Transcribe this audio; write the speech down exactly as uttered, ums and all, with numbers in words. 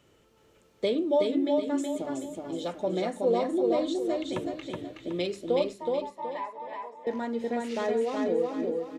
tem movimentação, movimentação e já começa, já começa logo no mês de setembro. O mês todo, todo, todo, todo, manifestar o amor.